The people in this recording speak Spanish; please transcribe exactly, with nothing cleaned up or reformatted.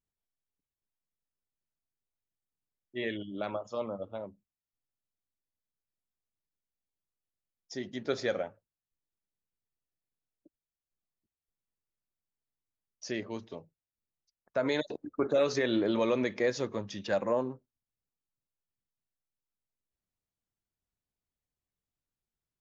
Y el Amazonas, ajá. Sí, Quito Sierra. Sí, justo. También he escuchado si el, el bolón de queso con chicharrón.